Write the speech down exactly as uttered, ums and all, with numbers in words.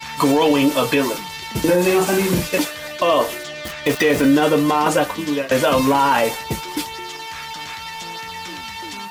growing ability. Anything else I need to say? Oh, if there's another Masaku that is alive,